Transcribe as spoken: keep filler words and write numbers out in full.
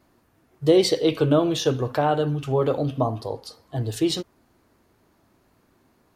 Deze economische blokkade moet worden ontmanteld en de visum